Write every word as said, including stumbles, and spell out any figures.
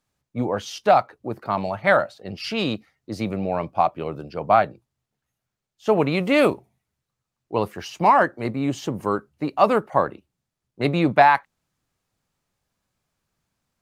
you are stuck with Kamala Harris, and she is even more unpopular than Joe Biden. So what do you do? Well, if you're smart, maybe you subvert the other party. Maybe you back